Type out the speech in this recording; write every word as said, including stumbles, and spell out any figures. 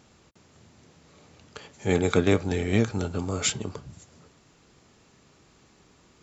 великолепный век на домашнем